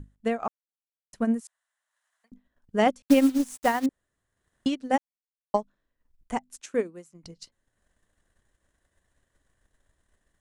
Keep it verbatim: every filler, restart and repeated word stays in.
There are when the let him who stands eat let all. That's true, isn't it?